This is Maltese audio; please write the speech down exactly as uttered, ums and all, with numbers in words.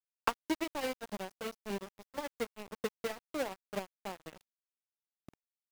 Attivitajiet oħra se jsiru fis-Smart City u fis-Teatru Astra f'Tallinn.